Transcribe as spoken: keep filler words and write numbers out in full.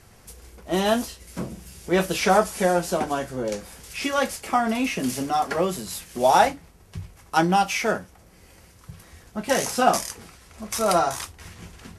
And we have the Sharp Carousel Microwave. She likes carnations and not roses. Why? I'm not sure. Okay, so let's uh,